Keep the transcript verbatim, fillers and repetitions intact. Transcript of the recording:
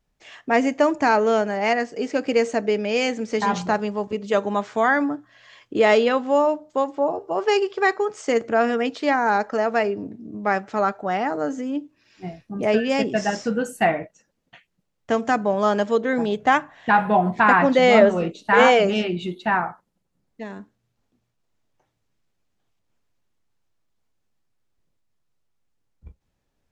Mas então tá, Lana, era isso que eu queria saber mesmo, se a Tá gente bom. estava envolvido de alguma forma. E aí eu vou, vou, vou, vou ver o que que vai acontecer. Provavelmente a Cleo vai, vai falar com elas e, É, e vamos aí é torcer para dar isso. tudo certo. Então tá bom, Lana, eu vou dormir, tá? Tá bom, Fica com Paty. Boa Deus. noite, tá? Beijo. Beijo, tchau. Tchau.